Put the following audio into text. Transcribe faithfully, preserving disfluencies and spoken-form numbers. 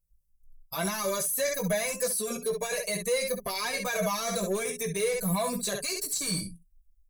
अनावश्यक बैंक शुल्क पर एतेक पाय बर्बाद होइत देख हम चकित छी।